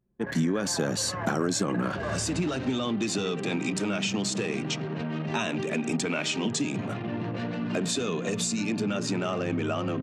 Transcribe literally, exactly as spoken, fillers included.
U S S Arizona. A city like Milan deserved an international stage and an international team. And so F C Internazionale Milano